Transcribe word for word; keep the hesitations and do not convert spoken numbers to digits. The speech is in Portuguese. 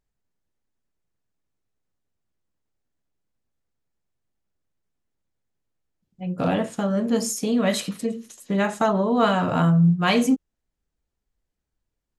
Agora, falando assim, eu acho que tu já falou a, a mais